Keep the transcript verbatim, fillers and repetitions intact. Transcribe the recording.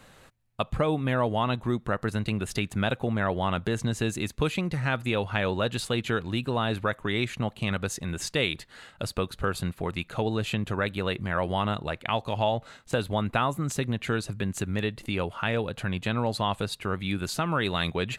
A pro-marijuana group representing the state's medical marijuana businesses is pushing to have the Ohio legislature legalize recreational cannabis in the state. A spokesperson for the Coalition to Regulate Marijuana Like Alcohol says one thousand signatures have been submitted to the Ohio Attorney General's office to review the summary language,